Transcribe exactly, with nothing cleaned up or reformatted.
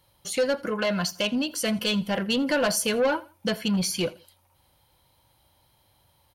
resolució de problemes tècnics en què intervinga la seua definició.